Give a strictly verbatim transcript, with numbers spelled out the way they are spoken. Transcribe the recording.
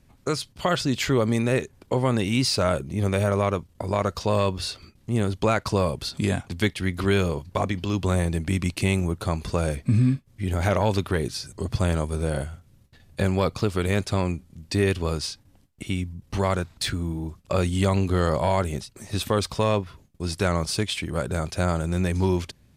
that's partially true. I mean, they over on the east side, you know, they had a lot of a lot of clubs. You know, it's black clubs. Yeah, the Victory Grill, Bobby Blue Bland and B B King would come play. Mm-hmm. You know, had all the greats were playing over there. And what Clifford Antone did was he brought it to a younger audience. His first club was down on sixth street, right downtown, and then they moved